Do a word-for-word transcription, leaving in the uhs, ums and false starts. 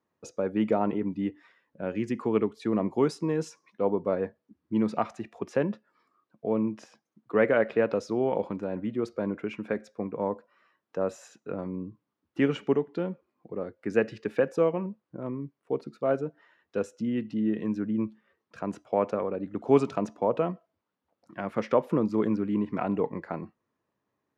dass bei vegan eben die äh, Risikoreduktion am größten ist. Ich glaube bei minus achtzig Prozent. Und Greger erklärt das so, auch in seinen Videos bei nutrition facts punkt org, dass ähm, tierische Produkte oder gesättigte Fettsäuren ähm, vorzugsweise, dass die die Insulintransporter oder die Glukosetransporter äh, verstopfen und so Insulin nicht mehr andocken kann.